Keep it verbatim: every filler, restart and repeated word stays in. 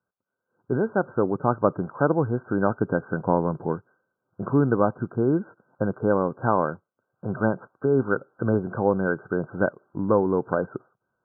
In this episode, we'll talk about the incredible history and architecture in Kuala Lumpur, including the Batu Caves and the K L O Tower, and Grant's favorite amazing culinary experiences at low, low prices.